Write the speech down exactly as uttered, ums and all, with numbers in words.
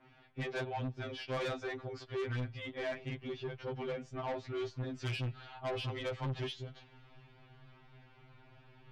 Hintergrund sind Steuersenkungspläne, die erhebliche Turbulenzen auslösten, inzwischen aber schon wieder vom Tisch sind.